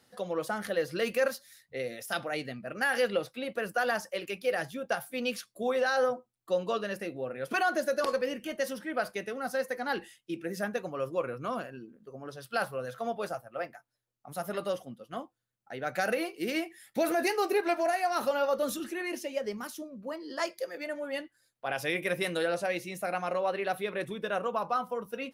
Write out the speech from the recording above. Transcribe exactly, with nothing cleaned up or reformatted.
como Los Ángeles Lakers, eh, está por ahí Denver Nuggets, los Clippers, Dallas, el que quieras, Utah, Phoenix, cuidado con Golden State Warriors. Pero antes te tengo que pedir que te suscribas, que te unas a este canal y precisamente como los Warriors, ¿no? El, como los Splash Brothers. ¿Cómo puedes hacerlo? Venga, vamos a hacerlo todos juntos, ¿no? Ahí va Curry y pues metiendo un triple por ahí abajo en el botón suscribirse y además un buen like que me viene muy bien para seguir creciendo. Ya lo sabéis, Instagram arroba Adri La Fiebre, Twitter arroba Banford tres